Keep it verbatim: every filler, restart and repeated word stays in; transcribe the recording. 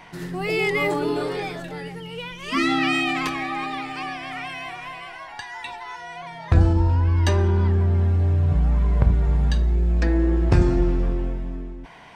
Wih, ini.